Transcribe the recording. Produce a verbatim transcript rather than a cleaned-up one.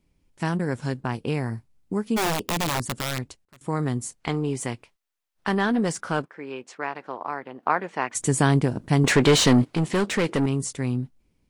Founder of Hood by Air, working on the idioms of art, performance, and music. Anonymous Club creates radical art and artifacts designed to upend tradition, infiltrate the mainstream.